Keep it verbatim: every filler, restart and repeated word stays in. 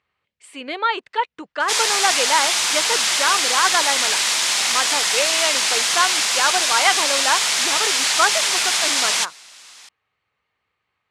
Cinema इतका टुकार बनवला गेलाय याचा जाम राग आलाय मला. माझा वेळ आणि पैसा मी त्यावर वाया घालवला यावर विश्वासच बसत नाही माझा.